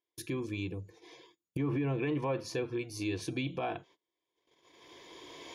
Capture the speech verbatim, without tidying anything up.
que o viram. E ouviram a grande voz do céu que lhe dizia: Subi para,